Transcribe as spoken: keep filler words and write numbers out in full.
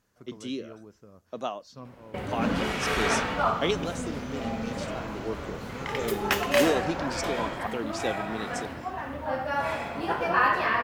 idea about podcasts because I get less than a minute each time to work with. And Will, he can just go on for thirty-seven minutes. And